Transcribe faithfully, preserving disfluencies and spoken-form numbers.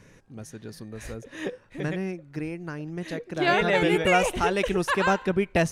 Messages सुंदर sir. मैंने grade nine में चेक कराया था, बी प्लस था, लेकिन उसके बाद कभी टेस्ट